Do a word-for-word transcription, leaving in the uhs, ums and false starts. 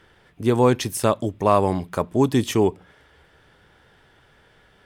Djevojčica u plavom kaputiću